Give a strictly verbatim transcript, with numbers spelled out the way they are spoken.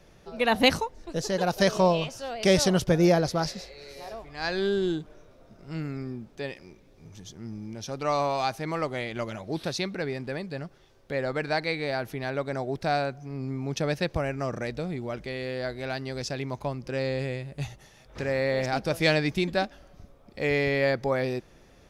¿Gracejo? Ese gracejo eso, eso. que se nos pedía en las bases. Claro. Al final, mmm, te, nosotros hacemos lo que, lo que nos gusta siempre, evidentemente, ¿no? Pero es verdad que, que al final lo que nos gusta muchas veces es ponernos retos, igual que aquel año que salimos con tres, tres actuaciones distintas, eh, pues